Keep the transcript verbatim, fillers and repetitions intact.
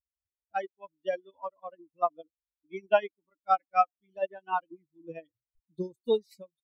Type of yellow और orange flower. गेंदा एक प्रकार का पीला या नारंगी फूल है। दोस्तों इस शब्द